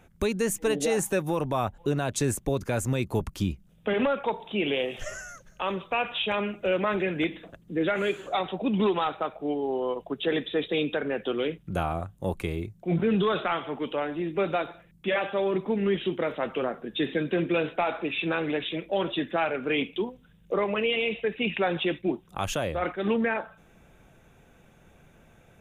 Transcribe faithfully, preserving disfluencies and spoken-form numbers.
Păi despre ce da. este vorba în acest podcast, măi copchii? Păi mă, copchile, am stat și am, m-am gândit, deja noi am făcut gluma asta cu, cu ce lipsește internetului. Da, ok. Cu gândul ăsta am făcut-o, am zis, bă, dar piața oricum nu-i supra-saturată. Ce se întâmplă în state și în Anglia și în orice țară vrei tu, România este fix la început. Așa e. Doar că lumea...